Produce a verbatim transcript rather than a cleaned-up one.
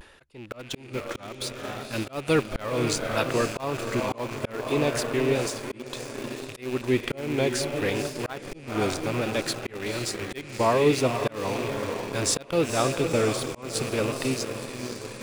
in dodging the traps and other perils that were bound to dog their inexperienced feet, they would return next spring, ripe with wisdom and experience, dig burrows of their own, and settle down to their responsibilities